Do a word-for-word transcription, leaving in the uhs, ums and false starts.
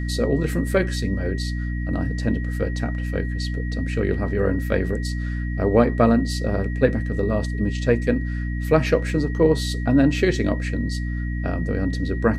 So all the different focusing modes, and I tend to prefer tap to focus, but I'm sure you'll have your own favourites. Uh, white balance, uh, playback of the last image taken, flash options of course, and then shooting options, um, in terms of bracket